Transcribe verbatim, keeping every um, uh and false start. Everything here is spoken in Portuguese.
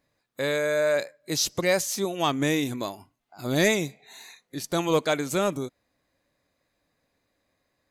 É, expresse um amém, irmão. Amém? Estamos localizando?